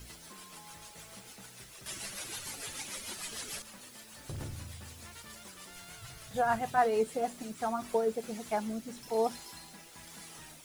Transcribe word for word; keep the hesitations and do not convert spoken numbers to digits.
Já reparei se é assim, que é uma coisa que requer muito esforço.